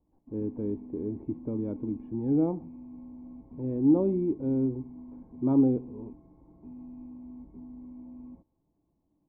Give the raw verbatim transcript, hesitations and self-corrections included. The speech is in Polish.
To jest historia Trójprzymierza. No i mamy